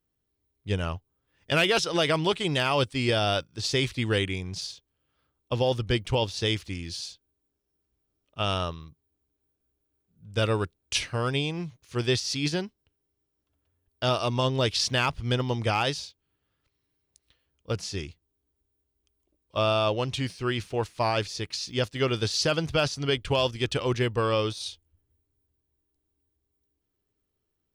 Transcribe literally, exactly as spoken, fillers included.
You know? And I guess, like, I'm looking now at the uh, the safety ratings of all the Big twelve safeties um, that are returning for this season uh, among, like, snap minimum guys. Let's see. Uh, one, two, three, four, five, six. You have to go to the seventh best in the Big twelve to get to O J Burrows.